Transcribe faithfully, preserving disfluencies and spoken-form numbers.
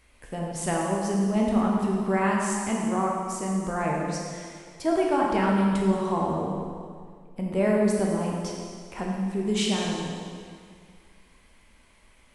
themselves and went on through grass and rocks and briars till they got down into a hollow, and there was the light coming through the shadow.